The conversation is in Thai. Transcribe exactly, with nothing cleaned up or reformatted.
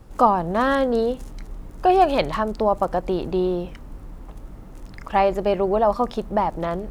ก่อนหน้านี้ก็ยังเห็นทำตัวปกติดีใครจะไปรู้ว่าเราเขาคิดแบบนั้น